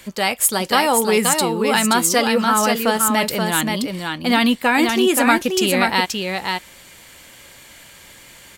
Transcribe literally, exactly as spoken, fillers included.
Text, like I always like I do, always I must do. tell you I how I first how met Indrani. Indrani currently Indrani is a marketeer at